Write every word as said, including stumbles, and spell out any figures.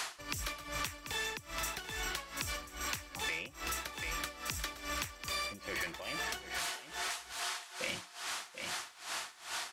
Okay. Okay. Insertion point.